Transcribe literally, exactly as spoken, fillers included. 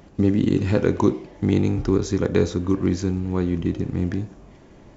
maybe it had a good meaning towards you like there's a good reason why you did it maybe